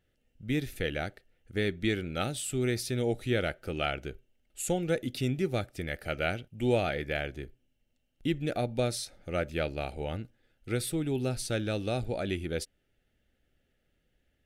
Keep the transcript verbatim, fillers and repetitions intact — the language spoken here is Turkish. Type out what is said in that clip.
Bir Felak ve bir Nas suresini okuyarak kılardı. Sonra ikindi vaktine kadar dua ederdi. İbni Abbas radıyallahu anh, Resulullah sallallahu aleyhi ve sellem